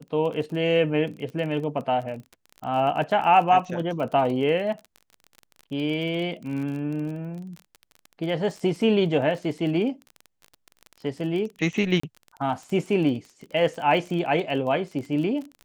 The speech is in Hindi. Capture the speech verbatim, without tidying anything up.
तो इसलिए मेरे इसलिए मेरे को पता है। आ, अच्छा अब आप अच्छा मुझे अच्छा। बताइए कि हम्म, कि जैसे सिसिली जो है, सिसिली सिसिली सिसिली। हाँ Sicily, S I C I L Y, Sicily